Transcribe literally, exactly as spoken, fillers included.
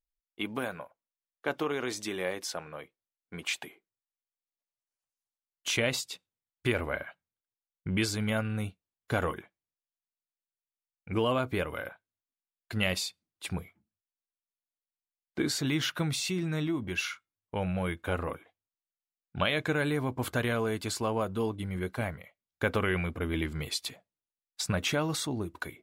и Бену, который разделяет со мной мечты. Часть первая. Безымянный король. Глава первая. Князь тьмы. Ты слишком сильно любишь, о мой король. Моя королева повторяла эти слова долгими веками, которые мы провели вместе. Сначала с улыбкой,